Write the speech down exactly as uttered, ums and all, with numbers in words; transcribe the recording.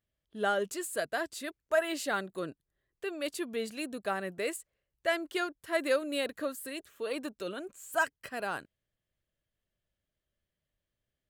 لالچہِ سطح چھ پریشان کن، تہٕ مےٚ چھ بجلی دُکانہٕ دٔسۍ تمہ کٮ۪و تھدیو نیرخو سۭتۍ فٲیدٕ تلن سخ کھران۔